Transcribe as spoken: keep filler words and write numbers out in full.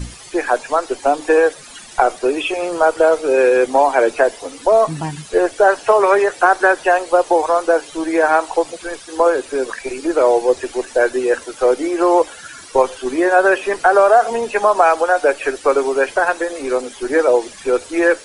حتما به سمت افزایش این مبلغ ما حرکت کنیم. ما در سالهای قبل از جنگ و بحران در سوریه هم خب میتونستیم ما خیلی روابط گسترده اقتصادی رو با سوریه نداشتیم، علیرغم این که ما معمولا در چهل سال گذشته هم بین ایران و سوریه روابط سیاسی